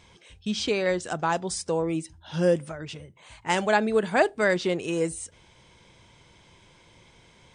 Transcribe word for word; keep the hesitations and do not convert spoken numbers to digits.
He shares a Bible Stories Hood version. And what I mean with Hood version is